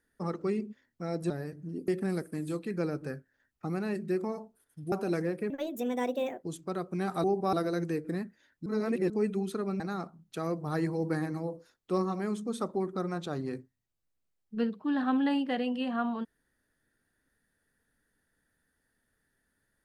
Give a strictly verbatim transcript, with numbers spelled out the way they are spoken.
हर कोई अ, जाए देखने लगते हैं, जो कि गलत है। हमें ना देखो, बात अलग है कि भाई जिम्मेदारी के उस पर अपने वो अलग अलग देख रहे हैं। जिम्मेदारी कोई दूसरा बंदा है ना, चाहे भाई हो बहन हो, तो हमें उसको सपोर्ट करना चाहिए। बिल्कुल हम नहीं करेंगे, हम